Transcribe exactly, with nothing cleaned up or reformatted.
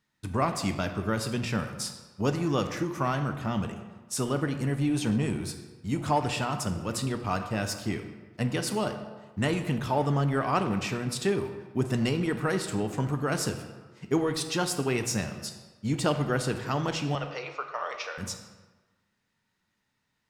It's brought to you by Progressive Insurance. Whether you love true crime or comedy, celebrity interviews or news, you call the shots on what's in your podcast queue. And guess what? Now you can call them on your auto insurance too, with the Name Your Price tool from Progressive. It works just the way it sounds. You tell Progressive how much you want to pay for car insurance,